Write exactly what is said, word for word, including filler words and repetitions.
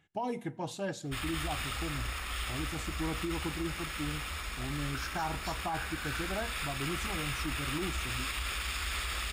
poi che possa essere utilizzato come polizza assicurativa contro gli infortuni, come scarpa tattica eccetera, va benissimo, è un super lusso.